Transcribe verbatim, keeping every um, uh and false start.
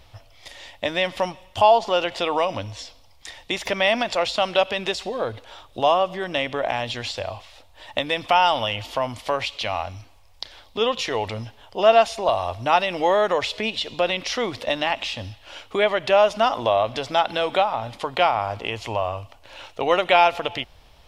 And then from Paul's letter to the Romans, these commandments are summed up in this word: love your neighbor as yourself. And then finally from First John, little children, let us love, not in word or speech, but in truth and action. Whoever does not love does not know God, for God is love. The word of God for the people.